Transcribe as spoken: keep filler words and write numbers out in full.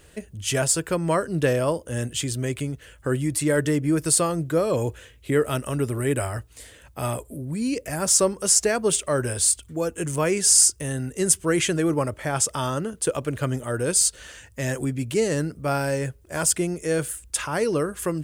Jessica Martindale, and she's making her U T R debut with the song Go here on Under the Radar. Uh, we asked some established artists what advice and inspiration they would want to pass on to up-and-coming artists. And we begin by asking if Tyler from